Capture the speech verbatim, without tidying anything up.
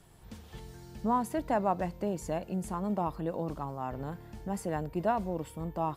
Müasir təbabətdə isə insanın daxili orqanlarını, məsələn, qida borusunun daxili